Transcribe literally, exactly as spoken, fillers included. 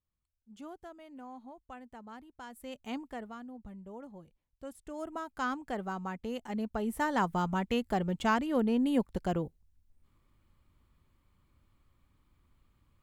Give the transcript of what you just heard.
જો તમે ન હો પણ તમારી પાસે એમ કરવાનું ભંડોળ હોય, તો સ્ટોરમાં કામ કરવા માટે અને પૈસા લાવવા માટે કર્મચારીઓને નિયુક્ત કરો.